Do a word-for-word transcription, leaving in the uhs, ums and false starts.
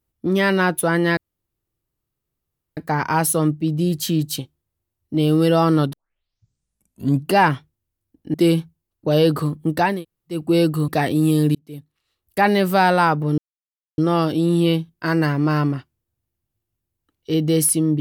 Ihe a na-atụ anya ka asọmpi dị iche iche na-ewere ọnọdụ, nke a na-ebutekwa ego nke a na-ebutekwa ego ka ihe nrite. Kanịval a bụ nnọọ ihe a na-ama ama Edesimba.